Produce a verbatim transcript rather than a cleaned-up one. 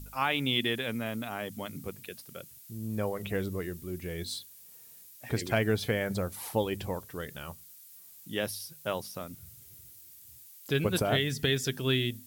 I needed, and then I went and put the kids to bed. No one cares about your Blue Jays because hey, Tigers fans are fully torqued right now. Yes, El Son. Didn't What's the that? Jays basically